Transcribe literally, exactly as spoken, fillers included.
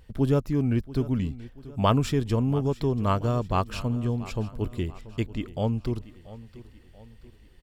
উপজাতীয় নৃত্যগুলি মানুষের জন্মগত নাগা বাকসংযম সম্পর্কে একটি অন্তর্